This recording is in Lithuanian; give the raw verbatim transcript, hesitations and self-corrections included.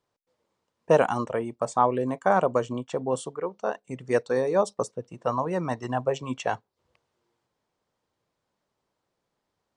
Per Antrąjį pasaulinį karą bažnyčia buvo sugriauta ir vietoje jos pastatyta nauja medinė bažnyčia.